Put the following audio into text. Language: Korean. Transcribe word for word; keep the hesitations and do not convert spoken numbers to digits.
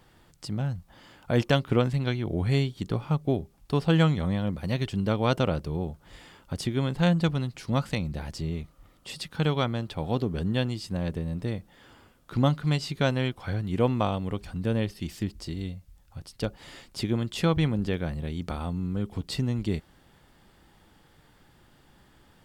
있지만 아, 일단 그런 생각이 오해이기도 하고 또 설령 영향을 만약에 준다고 하더라도 아, 지금은 사연자분은 중학생인데 아직 취직하려고 하면 적어도 몇 년이 지나야 되는데 그만큼의 시간을 과연 이런 마음으로 견뎌낼 수 있을지 아, 진짜 지금은 취업이 문제가 아니라 이 마음을 고치는 게